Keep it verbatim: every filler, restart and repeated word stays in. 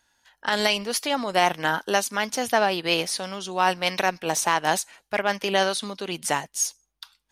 En la indústria moderna, les manxes de vaivé són usualment reemplaçades per ventiladors motoritzats.